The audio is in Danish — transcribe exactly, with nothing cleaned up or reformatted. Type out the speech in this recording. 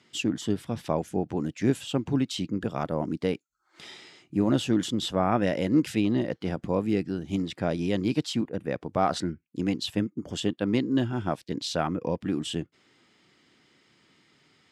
undersøgelse fra fagforbundet Djøf, som Politikken beretter om i dag. I undersøgelsen svarer hver anden kvinde, at det har påvirket hendes karriere negativt at være på barsel, imens femten procent af mændene har haft den samme oplevelse.